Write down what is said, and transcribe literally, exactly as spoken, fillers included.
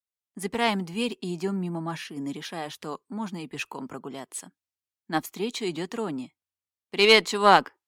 Запираем дверь и идем мимо машины, решая, что можно и пешком прогуляться. Навстречу идет Ронни. «Привет, чувак!»